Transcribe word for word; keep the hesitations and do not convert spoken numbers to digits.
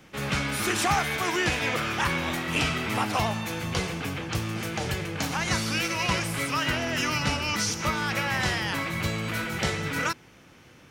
Сейчас мы выпьем и потом. А я клянусь своею шпагой.